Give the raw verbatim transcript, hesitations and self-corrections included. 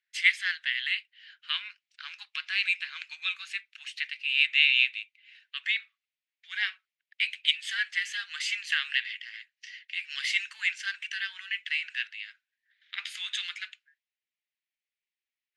छह साल पहले हम हमको पता ही नहीं था, हम गूगल को सिर्फ पूछते थे कि ये दे ये दे। अभी पूरा एक इंसान जैसा मशीन सामने बैठा है कि एक मशीन को इंसान की तरह उन्होंने ट्रेन कर दिया। आप सोचो मतलब